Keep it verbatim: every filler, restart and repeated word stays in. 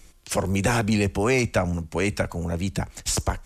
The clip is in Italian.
formidabile poeta, un poeta con una vita spaccata,